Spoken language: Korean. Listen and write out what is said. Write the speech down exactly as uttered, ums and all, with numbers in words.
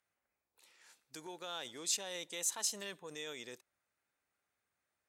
느고가 요시야에게 사신을 보내어 이르되